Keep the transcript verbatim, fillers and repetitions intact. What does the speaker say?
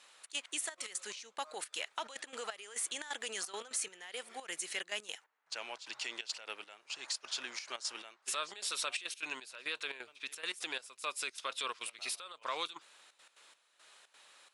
и соответствующей упаковки. Об этом говорилось и на организованном семинаре в городе Фергане. Совместно с общественными советами, специалистами Ассоциации экспортеров Узбекистана проводим